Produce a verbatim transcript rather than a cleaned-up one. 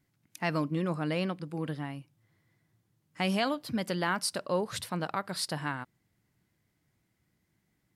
Hij woont nu nog alleen op de boerderij. Hij helpt met de laatste oogst van de akkers te halen.